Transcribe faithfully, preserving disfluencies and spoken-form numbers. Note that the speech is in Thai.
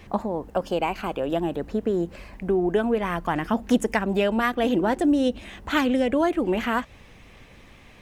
โอ้โหโอเคได้ค่ะเดี๋ยวยังไงเดี๋ยวพี่ไปดูเรื่องเวลาก่อนนะคะกิจกรรมเยอะมากเลยเห็นว่าจะมีพายเรือด้วยถูกไหมคะ